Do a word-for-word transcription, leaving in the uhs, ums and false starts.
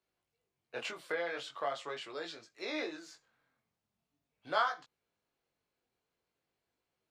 and true fairness across race relations is not